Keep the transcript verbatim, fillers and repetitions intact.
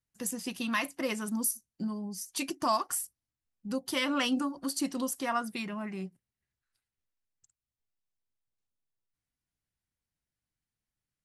pessoas fiquem mais presas nos, nos TikToks do que lendo os títulos que elas viram ali.